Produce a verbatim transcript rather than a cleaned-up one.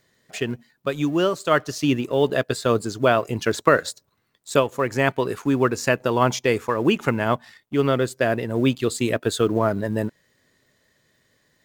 but you will start to see the old episodes as well interspersed. So, for example, if we were to set the launch day for a week from now, you'll notice that in a week you'll see episode one, and then